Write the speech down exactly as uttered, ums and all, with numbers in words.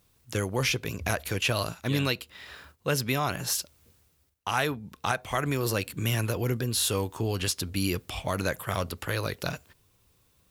they're worshiping at Coachella. I yeah. mean, like, let's be honest. I, I, part of me was like, man, that would have been so cool just to be a part of that crowd to pray like that.